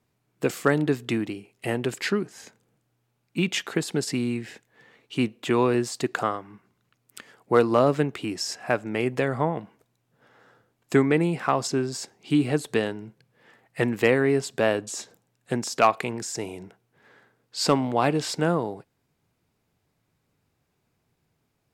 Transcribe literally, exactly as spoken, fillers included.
the friend of duty and of truth. Each Christmas Eve he joys to come, where love and peace have made their home. Through many houses he has been, and various beds and stockings seen, some white as snow